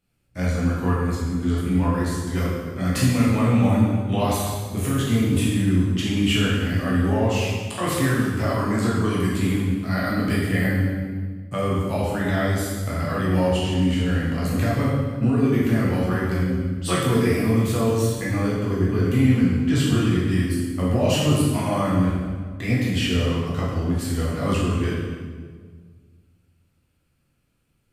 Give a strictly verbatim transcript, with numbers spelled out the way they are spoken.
as I'm recording this, I think there's a few more races to go. Uh, team went one and one, lost the first game to Jamie Shirt and Artie Walsh. I was scared of the power. I mean, it's like a really good team. I, I'm a big fan of all three guys, uh, Artie Walsh, Jamie Shirt, and Plasma Kappa. I'm a really big fan of all three of them. Just like the way they handle themselves, and the way they play the game, and just really good dudes. Uh, Walsh was on Dante's show a couple of weeks ago. That was really good.